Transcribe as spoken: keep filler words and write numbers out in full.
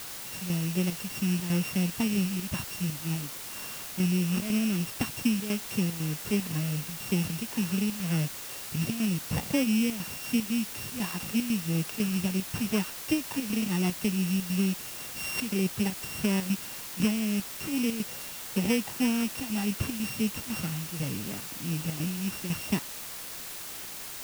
Je vais lever la question de la S A L, pas une partie, mais on est vraiment dans une partie deck pour faire découvrir bien les premières séries qui arrivent, que vous allez pouvoir découvrir à la télévision, sur les plateformes, dans tous les recoins, Canal plus et tout, enfin, vous allez, vous allez faire ça.